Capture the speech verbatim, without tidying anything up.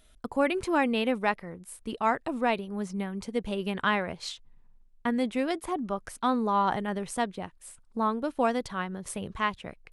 According to our native records, the art of writing was known to the pagan Irish, and the Druids had books on law and other subjects long before the time of Saint Patrick.